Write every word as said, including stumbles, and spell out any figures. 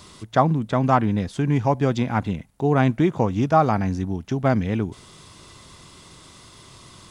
ကျောင်းသူကျောင်းသားတွေနဲ့ဆွေးနွေးဟောပြောခြင်းအပြင်ကိုယ်တိုင်တွေးခေါ်ရေးသားလာနိုင်စေဖို့ကြိုးပမ်းမယ်လို့